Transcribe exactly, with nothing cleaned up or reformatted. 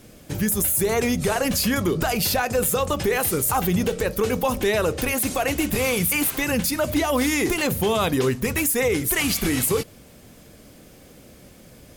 Serviço sério e garantido. Das Chagas Autopeças, Avenida Petrônio Portela, treze quarenta e três, Esperantina, Piauí. Telefone oitenta e seis, três três oito.